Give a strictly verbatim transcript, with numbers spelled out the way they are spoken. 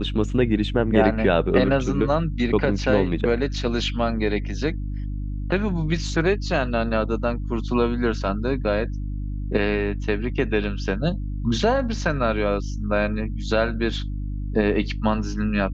çalışmasına girişmem Yani gerekiyor abi. en Öbür türlü azından çok birkaç mümkün ay olmayacak. böyle çalışman gerekecek. Tabii bu bir süreç, yani hani adadan kurtulabilirsen de gayet e, tebrik ederim seni. Güzel bir senaryo aslında, yani güzel bir e, ekipman dizilimi